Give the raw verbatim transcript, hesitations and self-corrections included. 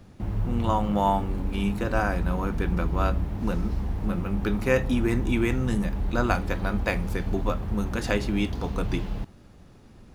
มึงลองมองงี้ก็ได้นะว่าเป็นแบบว่าเหมือนเหมือนมันเป็นแค่อีเวนต์อีเวนต์หนึ่งอะแล้วหลังจากนั้นแต่งเสร็จปุ๊บอะมึงก็ใช้ชีวิตปกติ